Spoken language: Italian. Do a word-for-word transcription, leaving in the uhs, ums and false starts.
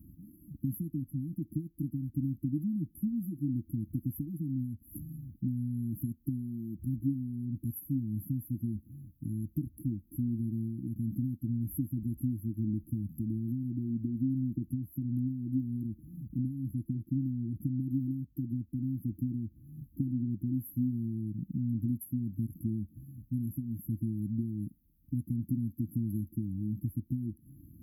sono state insegnate quattro campionati divine chiuse con le coppe. Questa cosa mi ha fatto proprio impazzire, nel senso che eh, perché chiudere i campionati nella stessa già chiusa con le coppe? Deve avere dei, dei vini che costano migliaia di euro, e magari se qualcuno, qualche marionetta giapponese oppure quelli delle polizie, una polizia, perché non ha senso che abbia il campionato chiuso, anche se poi